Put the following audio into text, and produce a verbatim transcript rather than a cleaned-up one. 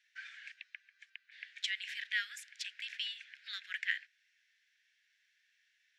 Joni Firdaus, Cek T V, melaporkan.